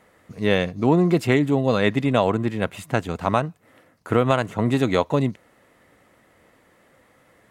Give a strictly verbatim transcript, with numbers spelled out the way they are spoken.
예, 노는 게 제일 좋은 건 애들이나 어른들이나 비슷하죠. 다만 그럴 만한 경제적 여건이